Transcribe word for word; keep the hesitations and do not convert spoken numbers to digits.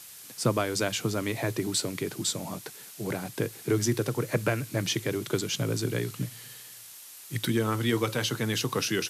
szabályozáshoz, ami heti huszonkét-huszonhat órát rögzít, tehát akkor ebben nem sikerült közös nevezőre jutni. Itt ugye a riogatások ennél sokkal súlyosabb